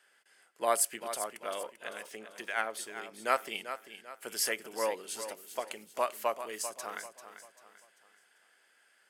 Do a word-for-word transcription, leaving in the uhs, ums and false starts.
lots of people lots talked people about, talk and I think and did absolutely, absolutely nothing, nothing for the sake of the world. It was just a fucking butt fuck waste of time.